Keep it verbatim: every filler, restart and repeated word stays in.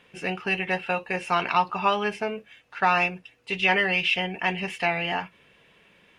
included a focus on alcoholism, crime, degeneration, and hysteria.